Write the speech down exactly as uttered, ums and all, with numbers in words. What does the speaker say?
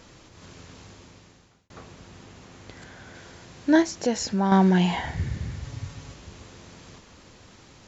настя с мамой